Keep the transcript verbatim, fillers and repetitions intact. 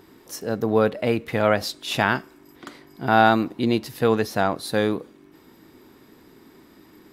uh, the word A P R S chat. Um, you need to fill this out. So